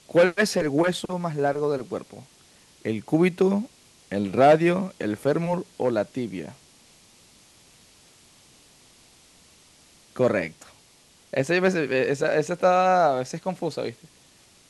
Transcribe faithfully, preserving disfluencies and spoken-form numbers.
¿Cuál es el hueso más largo del cuerpo? ¿El cúbito, el radio, el fémur o la tibia? Correcto. Esa, esa, esa estaba a veces confusa, ¿viste?